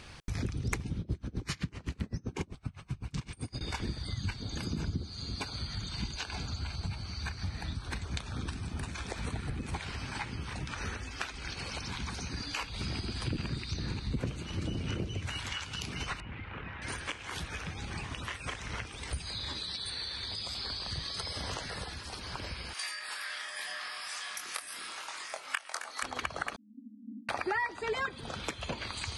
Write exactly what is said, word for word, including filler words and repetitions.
Flag salute!